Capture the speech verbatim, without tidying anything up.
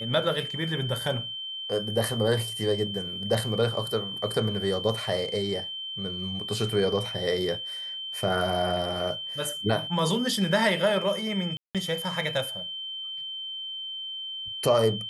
المبلغ الكبير اللي بتدخله. بتدخل مبالغ كتيرة جدا، بتدخل مبالغ أكتر أكتر من رياضات حقيقية، من مطوشة رياضات حقيقية. ف بس لا. ما اظنش ان ده هيغير رايي من كوني شايفها حاجه تافهه. طيب